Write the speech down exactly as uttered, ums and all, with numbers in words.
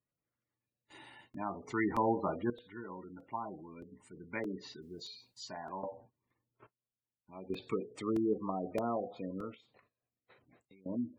Now the three holes I just drilled in the plywood for the base of this saddle, I just put three of my dowel centers in.